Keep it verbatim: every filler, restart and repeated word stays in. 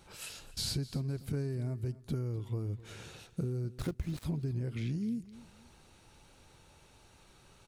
C'est en effet un vecteur euh, euh, très puissant d'énergie.